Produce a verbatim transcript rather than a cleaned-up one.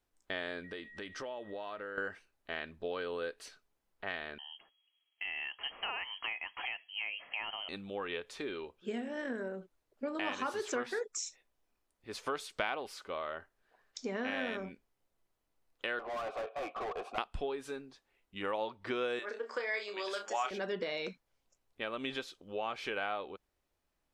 and they they draw water and boil it, and in Moria too. Yeah, our little and hobbits are hurt. His first battle scar. Yeah. And Aragorn is like, "Hey, cool. It's not poisoned. You're all good. Lord of the Clara, you will live to see another day." Yeah, let me just wash it out with